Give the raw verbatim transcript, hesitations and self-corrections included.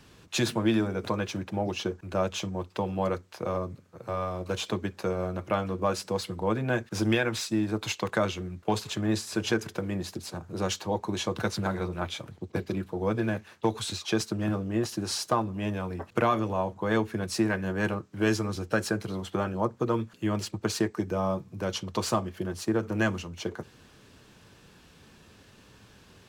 čim smo vidjeli da to neće biti moguće, da ćemo to morat, da će to biti napravljeno do dvadeset osme godine. Zamjeram si zato što, kažem, postaće ministrica četvrta ministrica zaštite okoliša od kad sam ja gradonačelnik u te tri i pol godine. Toliko su se često mijenjali ministri da su stalno mijenjali pravila oko E U financiranja vezano za taj centar za gospodarenje otpadom i onda smo presjekli da, da ćemo to sami financirati, da ne možemo čekati.